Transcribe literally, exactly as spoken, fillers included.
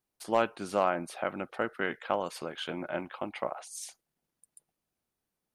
Slide designs have an appropriate color selection and contrasts.